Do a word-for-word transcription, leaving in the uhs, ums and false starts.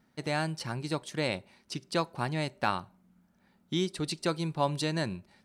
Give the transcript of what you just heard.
대한 장기 적출에 직접 관여했다. 이 조직적인 범죄는